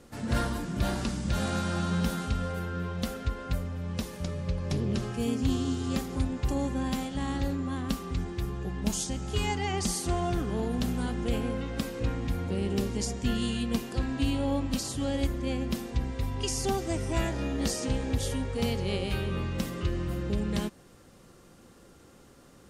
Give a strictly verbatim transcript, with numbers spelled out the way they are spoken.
Quería con toda el alma, como se quiere solo una vez, pero el destino cambió mi suerte, quiso dejarme sin su querer. Una